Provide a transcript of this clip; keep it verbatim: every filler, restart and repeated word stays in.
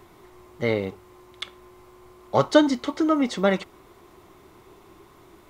네. 어쩐지 토트넘이 주말에